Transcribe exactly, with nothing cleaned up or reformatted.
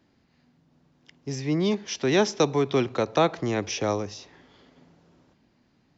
извини что я с тобой только так не общалась